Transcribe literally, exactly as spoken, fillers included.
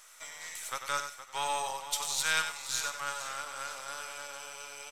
فقط با تو زمزمه